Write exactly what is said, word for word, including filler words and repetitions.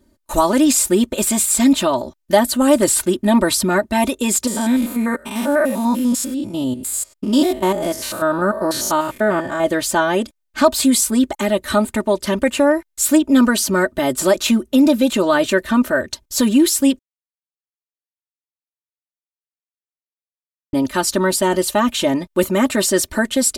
Quality sleep is essential. That's why the Sleep Number Smart Bed is designed for your ever-evolving sleep needs. Need a bed that's firmer or softer on either side? Helps you sleep at a comfortable temperature? Sleep Number Smart Beds let you individualize your comfort, so you sleep and customer satisfaction with mattresses purchased